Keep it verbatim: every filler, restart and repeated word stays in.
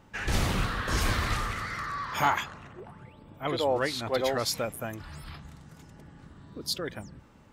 Ha! I was right not to trust that thing. It's story time.